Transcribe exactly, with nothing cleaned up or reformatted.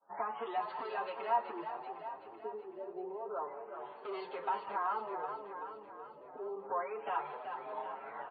Estás en la escuela de gratis, sin tener dinero, en el que pasa hambre, un poeta.